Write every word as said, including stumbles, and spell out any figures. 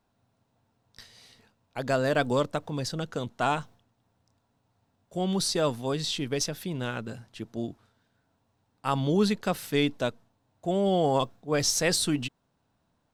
A galera agora tá começando a cantar como se a voz estivesse afinada. Tipo, a música feita com o excesso de